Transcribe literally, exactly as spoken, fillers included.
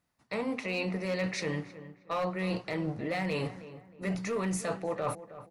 Entry into the election, Aughry and Blaney withdrew in support of